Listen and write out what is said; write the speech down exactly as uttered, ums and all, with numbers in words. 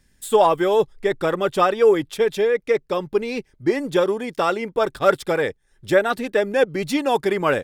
ગુસ્સો આવ્યો કે કર્મચારીઓ ઇચ્છે છે કે કંપની બિનજરૂરી તાલીમ પર ખર્ચ કરે, જેનાથી તેમને બીજી નોકરી મળે.